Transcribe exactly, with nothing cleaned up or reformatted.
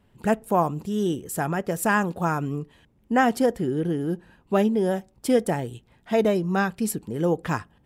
แพลตฟอร์มที่สามารถจะสร้างความน่าเชื่อถือหรือไว้เนื้อเชื่อใจให้ได้มากที่สุดในโลกค่ะ